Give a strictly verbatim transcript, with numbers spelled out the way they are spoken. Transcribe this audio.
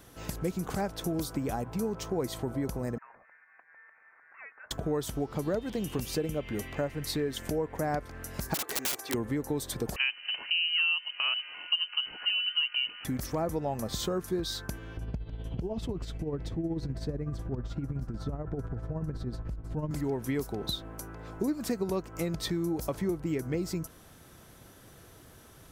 making craft tools the ideal choice for vehicle animation. This course will cover everything from setting up your preferences for craft, how to connect your vehicles to the to drive along a surface. We'll also explore tools and settings for achieving desirable performances from your vehicles. We'll even take a look into a few of the amazing